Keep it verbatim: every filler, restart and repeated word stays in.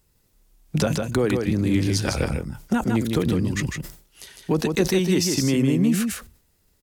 Да, да, говорит Нина Елизаровна, нам никто не нужен. Вот, вот это и есть семейный миф,